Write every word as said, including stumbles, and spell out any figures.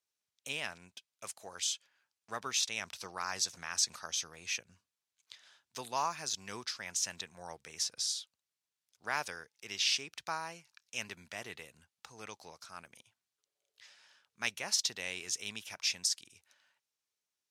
and, of course, rubber-stamped the rise of mass incarceration. The law has no transcendent moral basis. Rather, it is shaped by and embedded in political economy. My guest today is Amy Kapczynski,